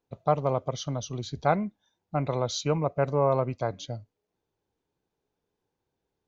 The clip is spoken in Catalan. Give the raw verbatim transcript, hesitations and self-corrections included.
per part de la persona sol·licitant en relació amb la pèrdua de l'habitatge.